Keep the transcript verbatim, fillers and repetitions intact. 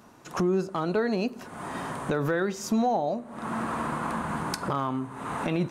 screws underneath. They're very small, um, and it